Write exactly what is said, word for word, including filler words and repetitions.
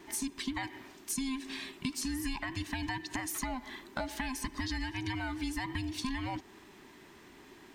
type utilisé à des fins d'habitation. Enfin, ce projet de règlement vise à bonifier le monde